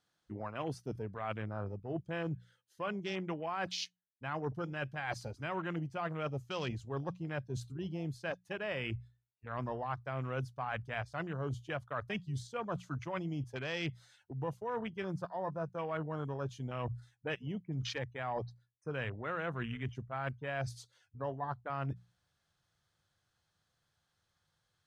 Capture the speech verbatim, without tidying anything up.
Anyone else that they brought in out of the bullpen. Fun game to watch. Now we're putting that past us. Now we're going to be talking about the Phillies. We're looking at this three-game set today here on the Lockdown Reds podcast. I'm your host, Jeff Carr. Thank you so much for joining me today. Before we get into all of that, though, I wanted to let you know that you can check out today, wherever you get your podcasts, the Lockdown